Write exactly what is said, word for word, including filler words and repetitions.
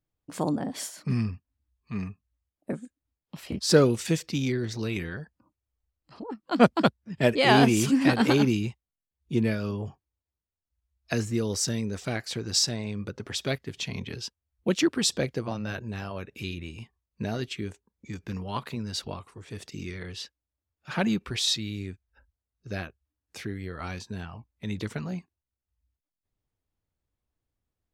fullness. Mm. Mm. If, if you... So fifty years later, at yes. eighty, at eighty, you know, as the old saying, the facts are the same, but the perspective changes. What's your perspective on that now at eighty? Now that you've you've been walking this walk for fifty years, how do you perceive that through your eyes now? Any differently?